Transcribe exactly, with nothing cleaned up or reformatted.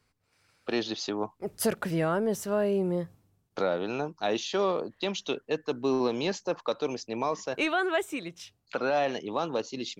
прежде всего. Церквями своими. Правильно. А еще тем, что это было место, в котором снимался... Иван Васильевич. Правильно, Иван Васильевич